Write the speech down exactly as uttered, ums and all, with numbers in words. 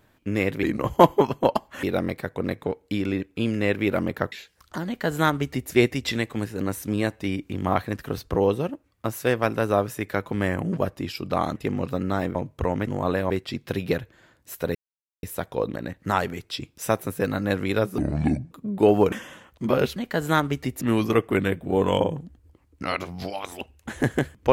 nervirno ovo. Nervira me kako neko, ili im nervira me kako... A nekad znam biti cvjetić i nekome se nasmijati i mahnet kroz prozor, a sve valjda zavisi kako me uvatiš u dan. Ti je možda najveći prometnu, ali veći trigger stresa kod mene. Najveći. Sad sam se nanervirao za govor. Baš nekad znam biti mi uzrokuje neku ono... nervozu.